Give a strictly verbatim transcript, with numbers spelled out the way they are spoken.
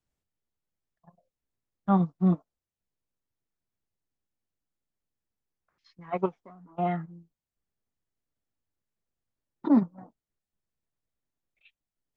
うんうん。しないですよね。うんうん。